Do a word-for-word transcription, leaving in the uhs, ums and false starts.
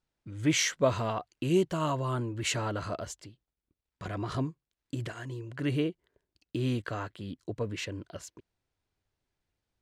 विश्वः एतावान् विशालः अस्ति, परमहं इदानीं गृहे एकाकी उपविशन् अस्मि।